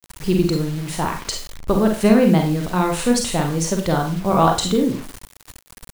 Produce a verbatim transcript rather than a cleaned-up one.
he be doing, in fact, but what very many of our first families have done or ought to do.